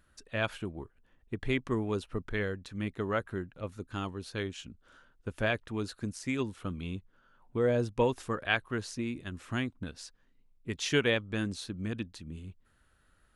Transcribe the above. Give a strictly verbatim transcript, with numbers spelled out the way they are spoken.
Afterward, a paper was prepared to make a record of the conversation. The fact was concealed from me, whereas both for accuracy and frankness it should have been submitted to me.